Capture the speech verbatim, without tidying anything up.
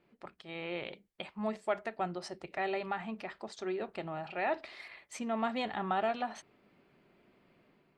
porque es muy fuerte cuando se te cae la imagen que has construido que no es real, sino más bien amar a las